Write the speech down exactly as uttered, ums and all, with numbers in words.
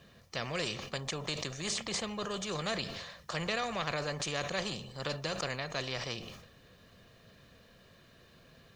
त्यामुळे पंचवटीत वीस डिसेंबर रोजी होणारी खंडेराव महाराजांची यात्राही रद्द करण्यात आली आहे.